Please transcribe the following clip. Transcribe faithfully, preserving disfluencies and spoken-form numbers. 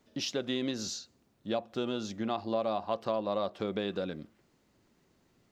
işlediğimiz, yaptığımız günahlara, hatalara tövbe edelim.